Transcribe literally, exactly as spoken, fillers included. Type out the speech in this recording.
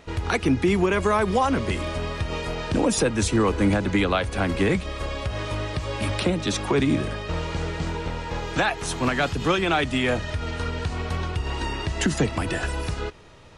I can be whatever I want to be. No one said this hero thing had to be a lifetime gig. You can't just quit either. That's when I got the brilliant idea to fake my death.